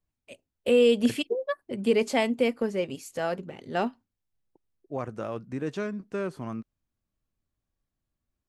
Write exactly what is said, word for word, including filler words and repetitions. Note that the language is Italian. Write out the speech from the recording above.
E, e di E film di recente cosa hai visto di bello? guarda, di recente sono